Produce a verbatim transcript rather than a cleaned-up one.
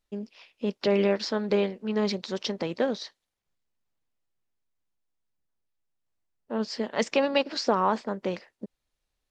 eh, trailers son del mil novecientos ochenta y dos. O sea, es que a mí me gustaba bastante.